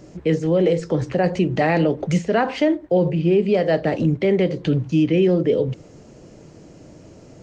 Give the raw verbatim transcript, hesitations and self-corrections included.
as well as constructive dialogue, disruption or behavior that are intended to derail the objective.